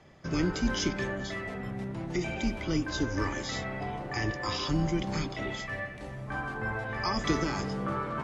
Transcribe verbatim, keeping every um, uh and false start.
twenty chickens, fifty plates of rice, and a hundred apples. After that,